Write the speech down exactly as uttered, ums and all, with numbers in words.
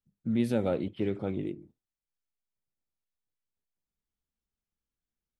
ビザが生きる限り。